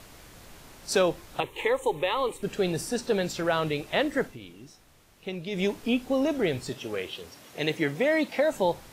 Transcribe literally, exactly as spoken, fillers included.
So a careful balance between the system and surrounding entropies can give you equilibrium situations. And if you're very careful,